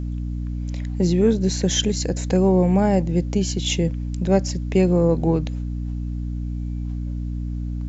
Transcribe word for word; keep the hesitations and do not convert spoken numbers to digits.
звезды сошлись от второго мая две тысячи двадцать первого года